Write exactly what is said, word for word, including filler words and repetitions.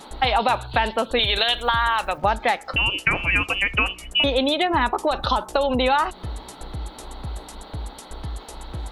ไอเอาแบบแฟนตาซีเลิศล่าแบบว่าแดร็กมีอันนี้ด้วยไหมประกวดคอสตูมดีวะ